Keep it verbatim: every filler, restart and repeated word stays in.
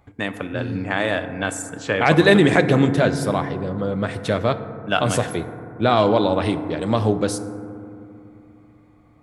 اثنين في النهايه الناس شايفه. عاد الانمي حقها ممتاز صراحه، اذا ما حد شافه انصح فيه. لا والله رهيب يعني، ما هو بس